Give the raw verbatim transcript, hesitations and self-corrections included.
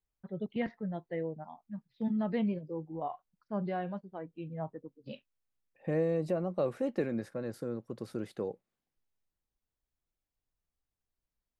届きやすくなったような、なんかそんな便利な道具はたくさん出会います、最近になって特に。へえ、じゃあなんか増えてるんですかね、そういうことする人。